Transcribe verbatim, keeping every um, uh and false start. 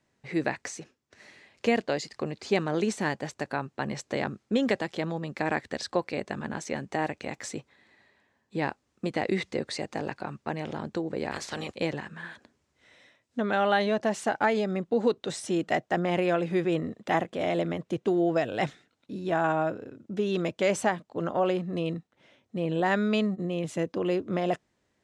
hyväksi. Kertoisitko nyt hieman lisää tästä kampanjasta ja minkä takia Moomin Characters kokee tämän asian tärkeäksi ja mitä yhteyksiä tällä kampanjalla on Tove Janssonin elämään? No me ollaan jo tässä aiemmin puhuttu siitä, että meri oli hyvin tärkeä elementti Tovelle ja viime kesä kun oli niin, niin lämmin, niin se tuli meille